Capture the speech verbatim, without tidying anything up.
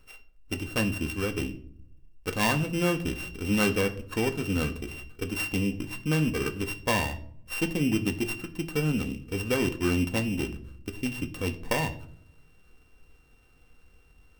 The defence is ready, but I have noticed, as no doubt the court has noticed, a distinguished member of this bar sitting with the district attorney as though it were intended that he should take part.